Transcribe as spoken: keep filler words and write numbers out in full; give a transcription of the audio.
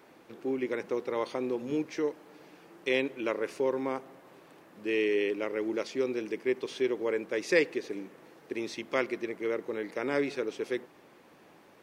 Pública han estado trabajando mucho en la reforma de la regulación del decreto cero cuarenta y seis, que es el principal que tiene que ver con el cannabis a los efectos